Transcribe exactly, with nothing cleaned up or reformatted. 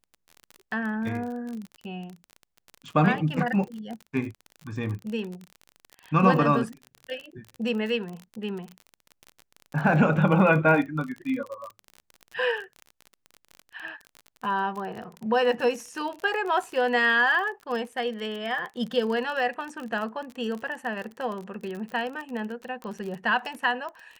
Eh, Ah, okey. pues, para mí Ay, qué es como maravilla. sí, decime. Dime. No, no, Bueno, perdón, entonces, decí sí, sí. dime, dime, dime. Ah, no, ta perdón, estaba diciendo que siga, perdón. Ah, bueno. Bueno, estoy súper emocionada con esa idea y qué bueno haber consultado contigo para saber todo, porque yo me estaba imaginando otra cosa. Yo estaba pensando